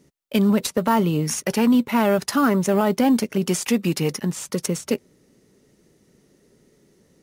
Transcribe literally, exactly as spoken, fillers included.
in which the values at any pair of times are identically distributed and statistic